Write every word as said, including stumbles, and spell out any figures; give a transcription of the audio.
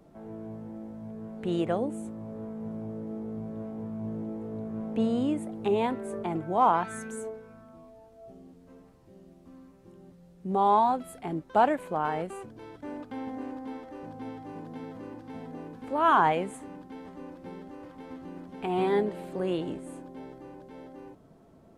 beetles, bees, ants, and wasps, moths and butterflies, flies, and fleas.